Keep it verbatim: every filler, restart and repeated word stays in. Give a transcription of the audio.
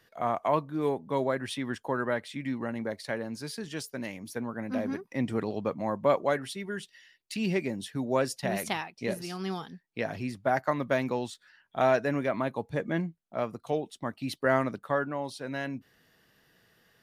Uh, I'll go go wide receivers, quarterbacks. You do running backs, tight ends. This is just the names. Then we're going to dive mm-hmm. it, into it a little bit more. But wide receivers, T. Higgins, who was tagged. He was tagged. Yes. He's the only one. Yeah, he's back on the Bengals. Uh, then we got Michael Pittman of the Colts, Marquise Brown of the Cardinals, and then